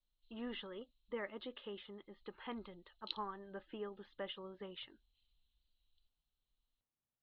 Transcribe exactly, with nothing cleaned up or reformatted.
Usually, their education is dependent upon the field of specialization.